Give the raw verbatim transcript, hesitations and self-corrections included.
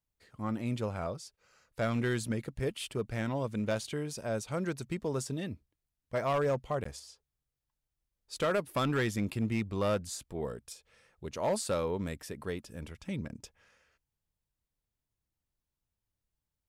On Angel House, founders make a pitch to a panel of investors as hundreds of people listen in, by Ariel Pardis. Startup fundraising can be blood sport, which also makes it great entertainment.